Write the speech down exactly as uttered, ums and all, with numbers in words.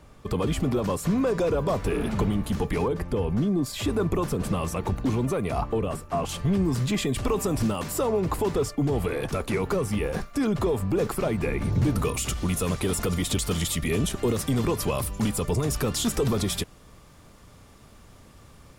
Gotowaliśmy dla Was mega rabaty. Kominki Popiołek to minus siedem procent na zakup urządzenia oraz aż minus dziesięć procent na całą kwotę z umowy. Takie okazje tylko w Black Friday. Bydgoszcz, ulica Nakielska dwieście czterdzieści pięć oraz Inowrocław, ulica Poznańska trzysta dwadzieścia.